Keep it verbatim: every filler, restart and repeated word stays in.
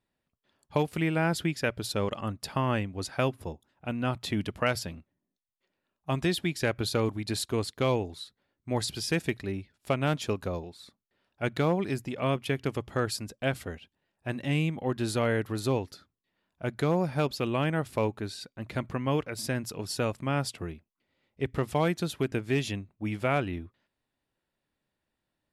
Hopefully last week's episode on time was helpful and not too depressing. On this week's episode we discuss goals, more specifically financial goals. A goal is the object of a person's effort, an aim or desired result. A goal helps align our focus and can promote a sense of self-mastery. It provides us with a vision we value.